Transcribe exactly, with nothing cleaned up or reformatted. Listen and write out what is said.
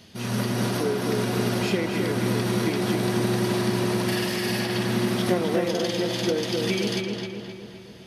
shape here. Just kind of lay it against the D.